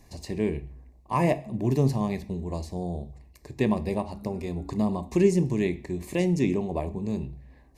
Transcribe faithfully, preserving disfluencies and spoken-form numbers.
자체를 아예 모르던 상황에서 본 거라서 그때 막 내가 봤던 게 뭐 그나마 프리즌 브레이크, 프렌즈 이런 거 말고는